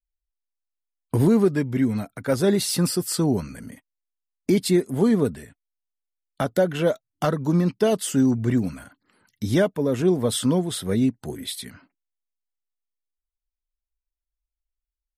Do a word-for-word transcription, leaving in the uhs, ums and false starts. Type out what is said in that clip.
Выводы Брюна оказались сенсационными. Эти выводы, а также аргументацию Брюна, я положил в основу своей повести.